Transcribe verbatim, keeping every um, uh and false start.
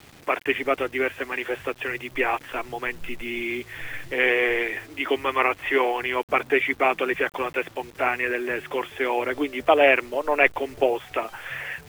partecipato a diverse manifestazioni di piazza, a momenti di, eh, di commemorazioni, ho partecipato alle fiaccolate spontanee delle scorse ore, quindi Palermo non è composta